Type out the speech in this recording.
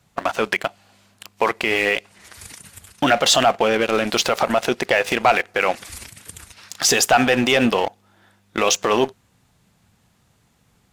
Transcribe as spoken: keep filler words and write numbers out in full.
farmacéutica, porque una persona puede ver a la industria farmacéutica y decir, vale, pero se están vendiendo los productos